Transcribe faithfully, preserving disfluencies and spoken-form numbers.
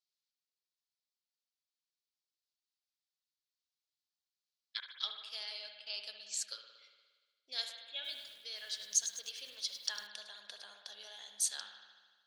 Ah, ok, ok, capisco. No, effettivamente è vero, c'è un sacco di film, c'è tanta, tanta, tanta violenza.